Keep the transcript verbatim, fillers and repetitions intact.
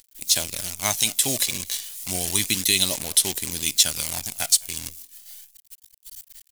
each other. And I think talking more, we've been doing a lot more talking with each other, and I think that's been